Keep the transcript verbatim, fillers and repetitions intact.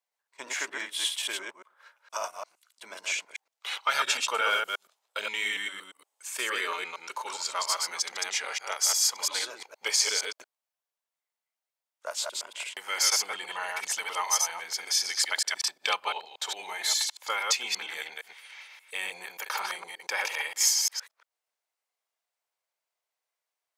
contributes to uh, dementia. I heard you've got a, a new theory on the causes of Alzheimer's and dementia. That's something this is. That's dementia. Over seven million Americans live with Alzheimer's, and this is expected to double to almost thirteen million in the coming decades.